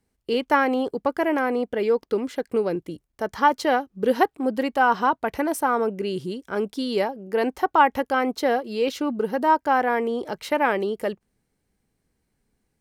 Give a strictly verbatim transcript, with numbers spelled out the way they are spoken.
एतानि उपकरणानि प्रयोक्तुं शक्नुवन्ति, तथा च बृहत् मुद्रिताः पठनसामग्रीः, अङ्कीय ग्रन्थपाठकान् च येषु बृहदाकाराणि अक्षराणि कल्पितानि भवन्ति।